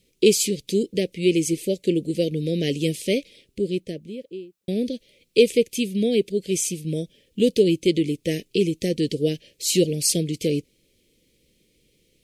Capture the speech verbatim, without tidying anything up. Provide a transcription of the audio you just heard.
et surtout d'appuyer les efforts que le gouvernement malien fait pour établir et étendre effectivement et progressivement l'autorité de l'État et l'État de droit sur l'ensemble du territoire.